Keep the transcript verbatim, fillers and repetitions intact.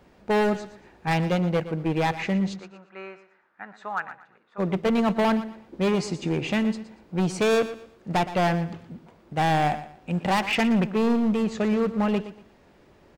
pores, and then there could be reactions taking place and so on actually. So depending upon various situations, we say that um, the interaction between the solute molecule